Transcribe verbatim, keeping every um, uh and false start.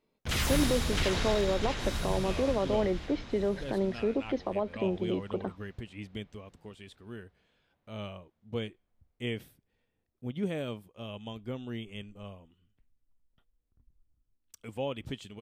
Sel põhjusel soovivad lapsed ka oma turvatoolilt püsti tõusta ning sõidukis vabalt ringi liikuda. Uh, but if when you have uh, Montgomery and um, Evaldi pitching